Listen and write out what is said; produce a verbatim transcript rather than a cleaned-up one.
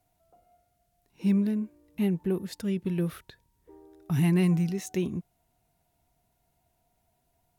Himlen er en blå stribe luft, og han er en lille sten.